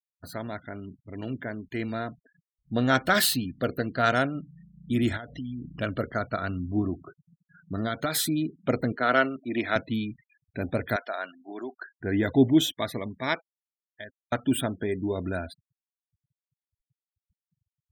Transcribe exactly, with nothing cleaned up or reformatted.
Sama akan merenungkan tema mengatasi pertengkaran, iri hati, dan perkataan buruk. Mengatasi pertengkaran, iri hati, dan perkataan buruk dari Yakobus pasal empat ayat satu sampai dua belas.